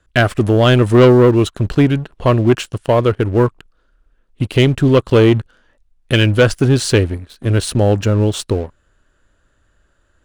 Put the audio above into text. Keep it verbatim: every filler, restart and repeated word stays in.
After the line of railroad was completed upon which the father had worked, he came to Laclede and invested his savings in a small general store.